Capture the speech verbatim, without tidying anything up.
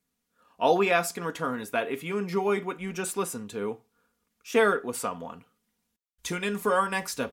All we ask in return is that if you enjoyed what you just listened to, share it with someone. Tune in for our next episode.